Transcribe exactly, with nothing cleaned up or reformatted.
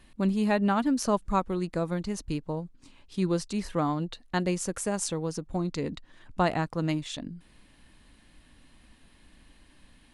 When he had not himself properly governed his people, he was dethroned, and a successor was appointed by acclamation.